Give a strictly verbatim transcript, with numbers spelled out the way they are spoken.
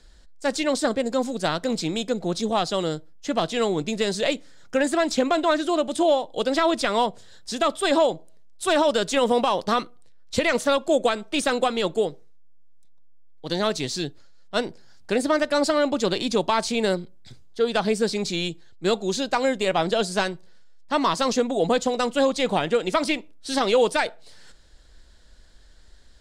在金融市场变得更复杂、更紧密、更国际化的时候呢，确保金融稳定这件事，哎，格林斯潘前半段还是做得不错哦。我等一下会讲哦。直到最后，最后的金融风暴，他前两次都过关，第三关没有过。我等一下会解释。嗯，格林斯潘在刚上任不久的一九八七呢，就遇到黑色星期一，美国股市当日跌了 百分之二十三。他马上宣布我们会充当最后借款人，就你放心，市场有我在。